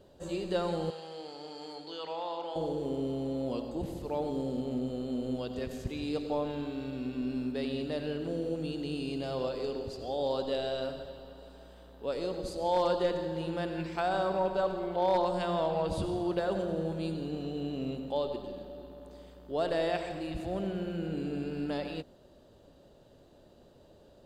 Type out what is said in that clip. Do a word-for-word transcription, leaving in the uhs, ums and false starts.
مسجدا ضرارا وكفرا وتفريقا بين المؤمنين وإرصادا وإرصادا لمن حارب الله ورسوله من قبل وليحلفن إن